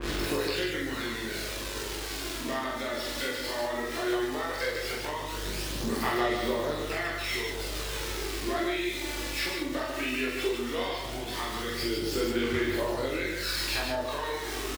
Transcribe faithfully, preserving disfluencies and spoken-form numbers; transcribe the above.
Procedimos بعد از ارسال پیامبر اتفاق علی ظاهر قطع شد، ولی چون بقیت الله متحرک ضد طاهره کماکان